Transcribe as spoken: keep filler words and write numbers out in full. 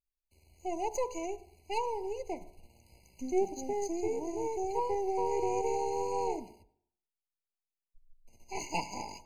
Yeah, that's okay. I won't either.